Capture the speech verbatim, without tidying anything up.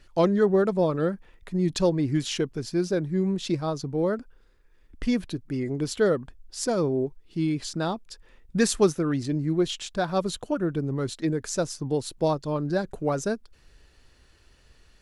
On your word of honor, can you tell me whose ship this is and whom she has aboard?" Peeved at being disturbed. "So," he snapped, "this was the reason you wished to have us quartered in the most inaccessible spot on deck, was it?"